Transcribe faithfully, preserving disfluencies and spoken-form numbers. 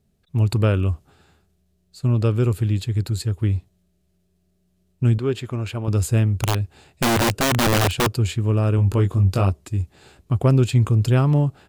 Molto bello. Sono davvero felice che tu sia qui. Noi due ci conosciamo da sempre e in realtà abbiamo lasciato scivolare un po' i contatti, ma quando ci incontriamo